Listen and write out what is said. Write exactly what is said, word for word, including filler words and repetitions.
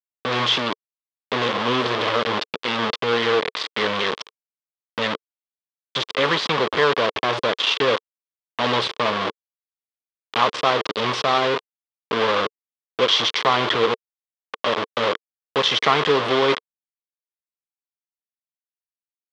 and then she, and it moves into her interior experience. And just every single paragraph has that shift, almost from outside to inside, or what she's trying to, uh, uh, what she's trying to avoid,